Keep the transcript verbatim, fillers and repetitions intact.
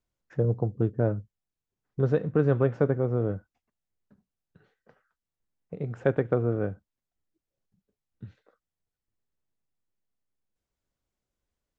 Filme complicado. Mas, é- por exemplo, em que site é que estás a ver? Em que site é que estás a ver?